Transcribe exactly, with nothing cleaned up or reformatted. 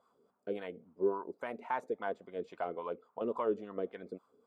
Again, like fantastic matchup against Chicago. Like Wendell Carter Junior might get into